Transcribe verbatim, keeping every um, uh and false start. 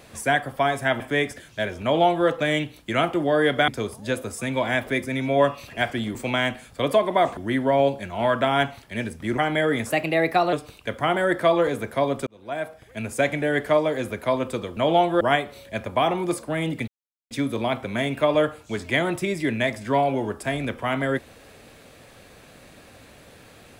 Sacrifice have a fix. That is no longer a thing. You don't have to worry about it until it's just a single affix anymore after Youthful Man. So let's talk about reroll and R dye, and it is beautiful. Primary and secondary colors. The primary color is the color to the left, and the secondary color is the color to the no longer right. At the bottom of the screen, you can choose to lock the main color, which guarantees your next draw will retain the primary.